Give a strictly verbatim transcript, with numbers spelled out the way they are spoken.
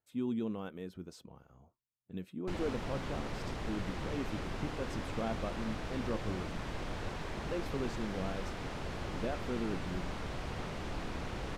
fuel your nightmares with a smile. And if you enjoy the podcast, it would be great if you could hit that subscribe button and drop a review. Thanks for listening, guys. Without further ado,